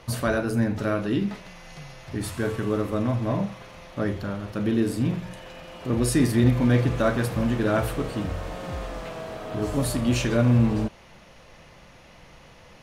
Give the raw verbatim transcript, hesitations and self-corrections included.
Umas falhadas na entrada aí. Eu espero que agora vá normal. Aí tá, tá belezinha. Para vocês verem como é que tá a questão de gráfico aqui. Eu consegui chegar num